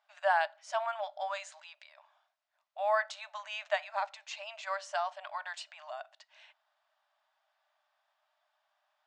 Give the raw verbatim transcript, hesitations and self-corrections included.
that someone will always leave you? Or do you believe that you have to change yourself in order to be loved?